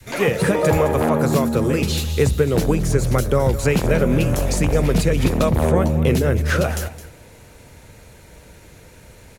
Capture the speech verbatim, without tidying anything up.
Yeah, cut them motherfuckers off the leash. It's been a week since my dogs ate, let them eat. See, I'ma tell you up front and uncut.